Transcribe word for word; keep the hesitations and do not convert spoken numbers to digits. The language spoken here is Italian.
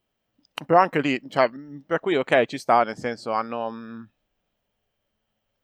Però anche lì, cioè, per cui ok, ci sta, nel senso hanno...